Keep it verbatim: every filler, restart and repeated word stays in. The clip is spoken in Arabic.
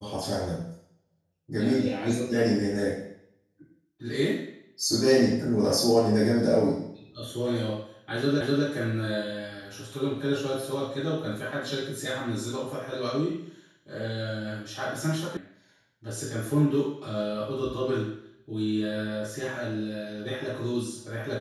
فعلا. جميل. يعني عايز اقول السوداني لك اللي هناك. الايه. السوداني التاني والاسواني ده جامد قوي. اسواني اه. عايز اقول لك عايز اقول لك كان آه، شفت لهم كده شويه صور كده، وكان في حد شركه سياحه منزله اوفر حلو قوي. آه، مش عارف، بس انا مش فاكر. بس كان فندق آه، اوضه دبل، وسياحه، الرحله كروز رحله